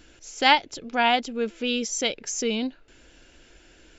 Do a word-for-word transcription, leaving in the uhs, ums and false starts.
Set read with v six soon.